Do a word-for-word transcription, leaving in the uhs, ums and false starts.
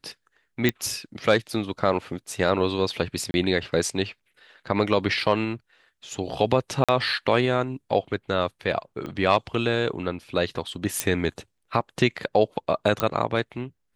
mit vielleicht so, so, keine Ahnung, fünfzig Jahren oder sowas, vielleicht ein bisschen weniger, ich weiß nicht, kann man, glaube ich, schon so Roboter steuern, auch mit einer V R-Brille und dann vielleicht auch so ein bisschen mit Haptik auch äh, dran arbeiten.